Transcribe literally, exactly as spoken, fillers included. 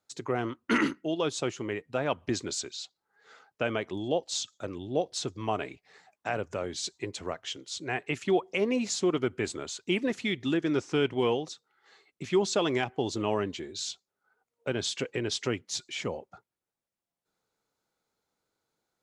Instagram, all those social media, they are businesses. They make lots and lots of money out of those interactions. Now, if you're any sort of a business, even if you live in the third world, if you're selling apples and oranges in a, in a street shop,